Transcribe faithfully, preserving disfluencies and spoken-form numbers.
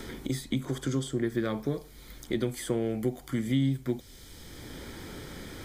ils, ils courent toujours sous l'effet d'un poids. Et donc ils sont beaucoup plus vifs, beaucoup